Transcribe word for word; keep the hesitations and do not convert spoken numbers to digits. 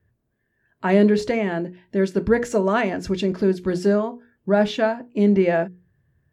I understand there's the BRICS alliance, which includes Brazil, Russia, India,